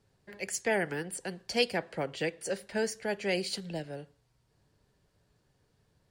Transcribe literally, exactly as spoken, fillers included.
experiments and take-up projects of post-graduation level.